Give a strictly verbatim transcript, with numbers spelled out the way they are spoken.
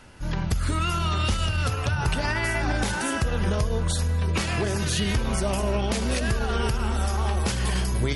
When G's are on the move, we